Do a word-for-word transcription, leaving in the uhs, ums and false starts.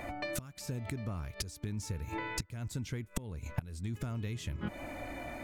Fox said goodbye to Spin City to concentrate fully on his new foundation,